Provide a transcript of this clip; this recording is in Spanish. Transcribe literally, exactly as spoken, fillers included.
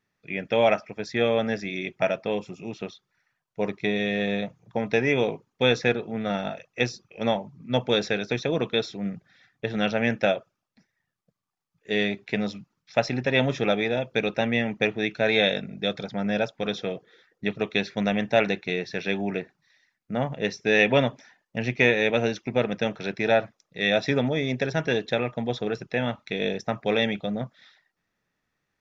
y en todas las profesiones y para todos sus usos. Porque, como te digo, puede ser una, es, no, no puede ser, estoy seguro que es un, es una herramienta eh, que nos facilitaría mucho la vida, pero también perjudicaría en- de otras maneras. Por eso yo creo que es fundamental de que se regule, ¿no? Este, bueno, Enrique, eh, vas a disculpar, me tengo que retirar. Eh, ha sido muy interesante charlar con vos sobre este tema que es tan polémico, ¿no?